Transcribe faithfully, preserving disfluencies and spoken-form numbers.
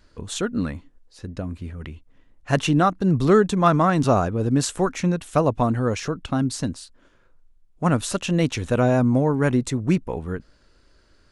"Oh, certainly," said Don Quixote, "had she not been blurred to my mind's eye by the misfortune that fell upon her a short time since, one of such a nature that I am more ready to weep over it